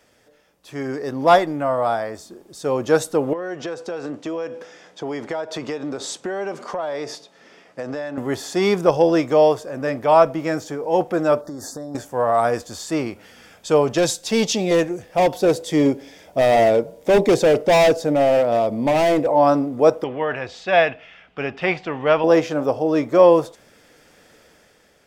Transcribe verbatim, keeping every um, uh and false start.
to enlighten our eyes. So just the word just doesn't do it. So we've got to get in the Spirit of Christ and then receive the Holy Ghost, and then God begins to open up these things for our eyes to see. So just teaching it helps us to uh, focus our thoughts and our uh, mind on what the Word has said, but it takes the revelation of the Holy Ghost